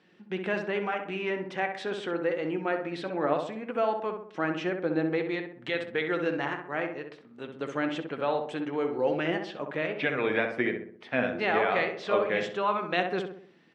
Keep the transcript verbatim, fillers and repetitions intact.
because they might be in Texas or they, and you might be somewhere else. So you develop a friendship, and then maybe it gets bigger than that, right? It, the, the friendship develops into a romance, okay? Generally, that's the intent. Yeah, yeah. okay. So okay. you still haven't met this